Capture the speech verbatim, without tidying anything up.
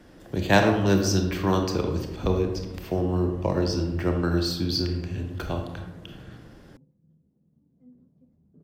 McAdam lives in Toronto with poet and former Barzin drummer Susan Hancock.